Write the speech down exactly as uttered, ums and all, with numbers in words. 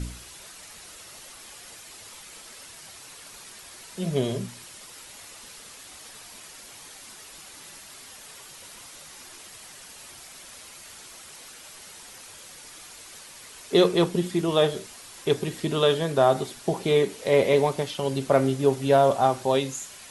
Uhum. Eu, eu prefiro leg- eu prefiro legendados porque é, é uma questão de para mim de ouvir a, a voz